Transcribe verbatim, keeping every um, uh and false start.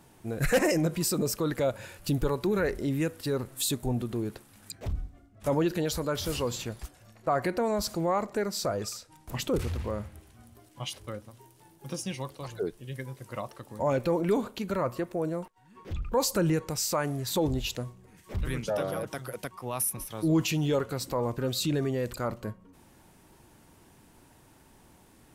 написано, сколько температура и ветер в секунду дует. Там будет, конечно, дальше жестче. Так, это у нас квартер сайз. А что это такое? А что это? Это снежок тоже. А или это град какой-то? А, это легкий град, я понял. Просто лето, Санни, солнечно. Блин, да, так, так, так классно сразу. Очень ярко стало, прям сильно меняет карты.